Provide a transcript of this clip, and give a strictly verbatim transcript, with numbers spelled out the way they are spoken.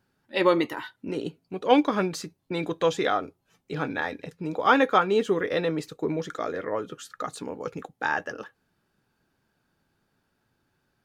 ei voi mitään. Niin, mutta onkohan sitten niinku tosiaan ihan näin, että niinku ainakaan niin suuri enemmistö kuin musikaalien roolituksesta katsomaan voisi niinku päätellä.